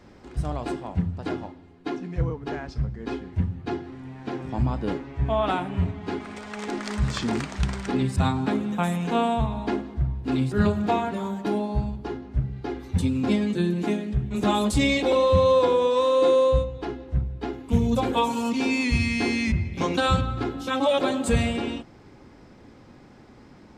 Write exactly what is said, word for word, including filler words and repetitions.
三位老师好，大家好。今天为我们带来什么歌曲？黄妈的《波兰》。请你上海太好，你落花流过，今年之天早起我，鼓动风雨，梦想向我灌醉。